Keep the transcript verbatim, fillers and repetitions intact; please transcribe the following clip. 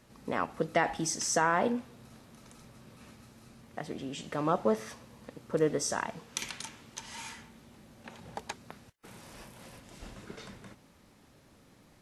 Now put that piece aside. That's what you should come up with. And put it aside.